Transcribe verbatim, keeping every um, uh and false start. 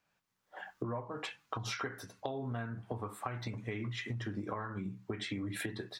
Robert conscripted all men of a fighting age into the army which he refitted.